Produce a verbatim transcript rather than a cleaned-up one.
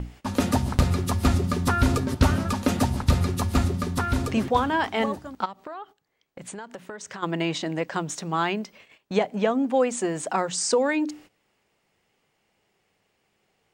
Tijuana and Welcome. Opera? It's not the first combination that comes to mind, yet young voices are soaring